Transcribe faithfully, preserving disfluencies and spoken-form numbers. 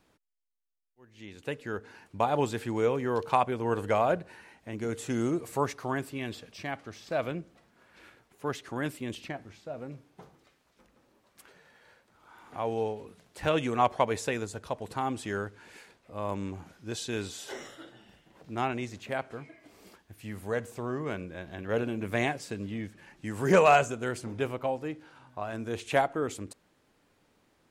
Lord Jesus, take your Bibles, if you will, your copy of the Word of God, and go to First Corinthians chapter seven. First Corinthians chapter seven. I will tell you, and I'll probably say this a couple times here, um, this is not an easy chapter. If you've read through and, and read it in advance, and you've you've realized that there's some difficulty uh, in this chapter, or some